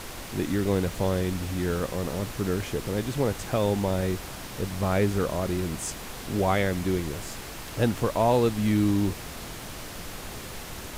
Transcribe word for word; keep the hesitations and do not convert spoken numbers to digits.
that you're going to find here on entrepreneurship. And I just want to tell my advisor audience why I'm doing this. And for all of you